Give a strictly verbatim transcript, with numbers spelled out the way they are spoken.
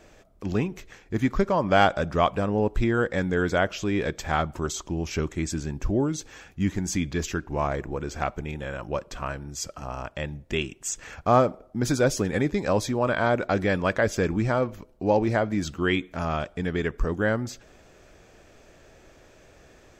link. If you click on that, a drop down will appear, and there's actually a tab for school showcases and tours. You can see district wide what is happening and at what times uh, and dates. Uh, Missus Essling, anything else you want to add? Again, like I said, we have while we have these great uh, innovative programs,